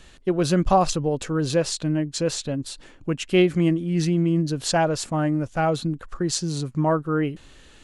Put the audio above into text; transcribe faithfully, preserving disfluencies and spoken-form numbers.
It was impossible to resist an existence which gave me an easy means of satisfying the thousand caprices of Marguerite.